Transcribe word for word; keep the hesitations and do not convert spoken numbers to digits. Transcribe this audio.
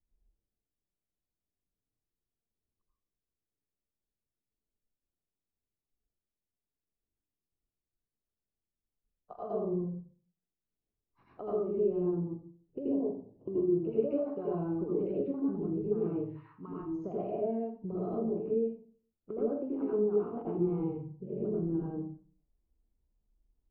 Ừ, ừ thì ờ, cái một ừ, cái kế hoạch ờ, cụ thể trước mắt mình như thế này. Mình sẽ mở một cái lớp tiếng Anh nhỏ tại nhà để mình ờ,